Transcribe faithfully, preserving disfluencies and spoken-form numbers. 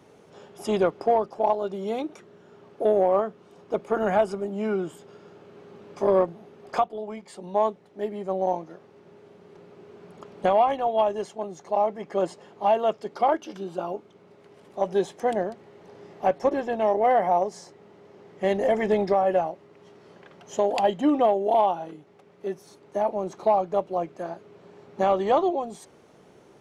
It's either poor quality ink or the printer hasn't been used for a couple of weeks, a month, maybe even longer. Now I know why this one's clogged, because I left the cartridges out of this printer. I put it in our warehouse and everything dried out. So I do know why it's that one's clogged up like that. Now the other one's